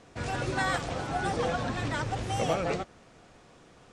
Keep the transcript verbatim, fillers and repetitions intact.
Kemana?